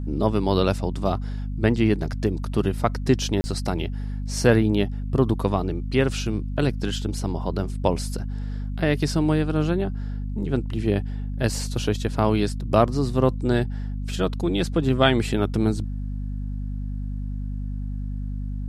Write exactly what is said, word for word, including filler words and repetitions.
nowy model F V dwa będzie jednak tym, który faktycznie zostanie seryjnie produkowanym pierwszym elektrycznym samochodem w Polsce. A jakie są moje wrażenia? Niewątpliwie S sto sześć V jest bardzo zwrotny. W środku nie spodziewajmy się natomiast